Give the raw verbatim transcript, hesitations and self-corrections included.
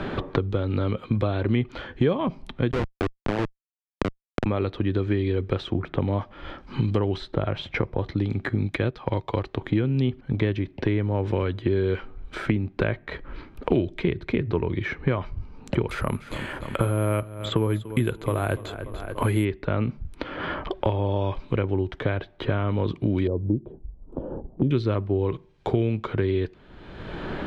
többen nem bármi. Ja, egy mellett, hogy ide végre beszúrtam a Brawl Stars csapatlinkünket, ha akartok jönni, gadget téma vagy fintech. Ó, két, két dolog is. Ja, gyorsan. Uh, szóval, hogy ide talált a héten a Revolut kártyám az újabbik. Igazából konkrét